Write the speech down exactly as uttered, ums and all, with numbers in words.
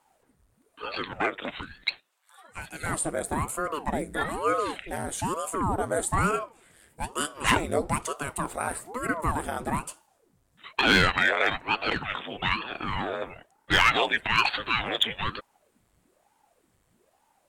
Luister beste, voor die preek dan jullie naar Siri verhoren beste. Ik denk misschien ook dat je dat dan vraagt door hem willen gaan eruit. Ja, maar ja, wat heb ik gevonden? Ja, wel die paas, dat is wat